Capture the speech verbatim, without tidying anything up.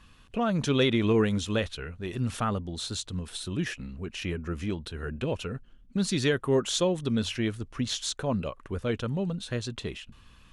Applying to Lady Loring's letter the infallible system of solution which she had revealed to her daughter, Missus Eyrecourt solved the mystery of the priest's conduct without a moment's hesitation.